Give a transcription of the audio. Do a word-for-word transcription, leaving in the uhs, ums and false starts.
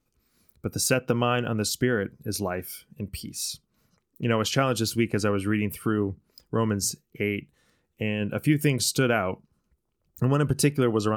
But to set the mind on the Spirit is life and peace. You know, I was challenged this week as I was reading through Romans eight, and a few things stood out. And one in particular was around